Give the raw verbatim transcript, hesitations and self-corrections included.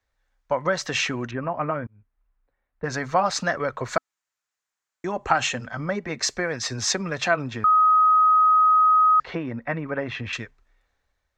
But rest assured, you're not alone. There's a vast network of families with your passion and may be experiencing similar challenges. Key in any relationship.